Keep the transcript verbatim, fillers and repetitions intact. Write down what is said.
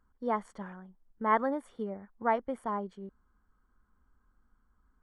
Yes, darling. Madeline is here, right beside you.